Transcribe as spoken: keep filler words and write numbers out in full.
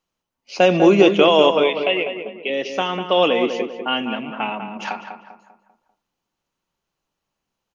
細妹約咗我去西營盤嘅三多利食晏飲下午茶